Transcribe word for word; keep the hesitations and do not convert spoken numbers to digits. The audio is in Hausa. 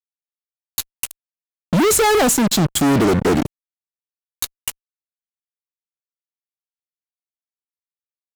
Musa yana son cin tuwo da daddare.